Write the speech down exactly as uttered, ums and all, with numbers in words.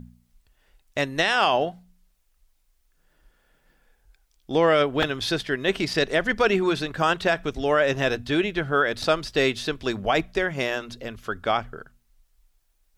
And now, Laura Wynnham's sister Nikki said everybody who was in contact with Laura and had a duty to her at some stage simply wiped their hands and forgot her.